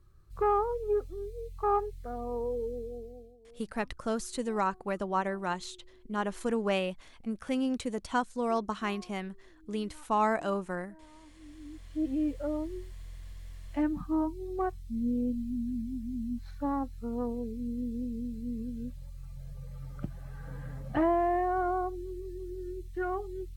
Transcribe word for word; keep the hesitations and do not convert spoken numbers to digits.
có những con tàu. He crept close to the rock where the water rushed, not a foot away, and clinging to the tough laurel behind him, leaned far over. Chị ơi, em hướng mắt nhìn xa vời. Em trong